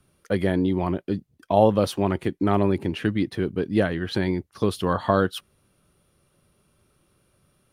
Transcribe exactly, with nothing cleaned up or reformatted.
again, you want to, all of us want to not only contribute to it, but yeah, you were saying close to our hearts.